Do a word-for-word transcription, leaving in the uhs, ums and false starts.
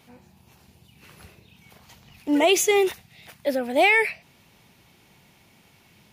Mason is over there.